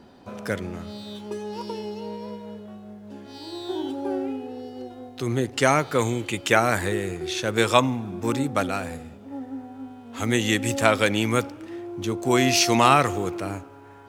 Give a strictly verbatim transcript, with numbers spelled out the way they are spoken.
करना। तुम्हें क्या कहूँ कि क्या है, शब गम बुरी बला है। हमें ये भी था गनीमत जो कोई शुमार होता,